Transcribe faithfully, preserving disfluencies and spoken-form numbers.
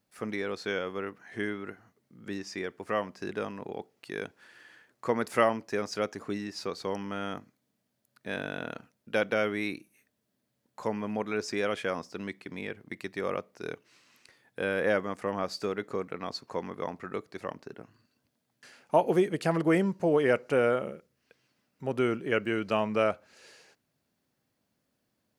funderat sig över hur vi ser på framtiden och eh, kommit fram till en strategi så, som eh, där, där vi kommer modellisera tjänsten mycket mer, vilket gör att eh, även för de här större kunderna så kommer vi ha en produkt i framtiden. Ja, och vi, vi kan väl gå in på ert eh, modulerbjudande.